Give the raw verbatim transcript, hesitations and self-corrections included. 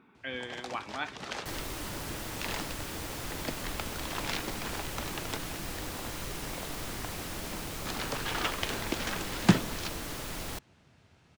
เออหวังว่า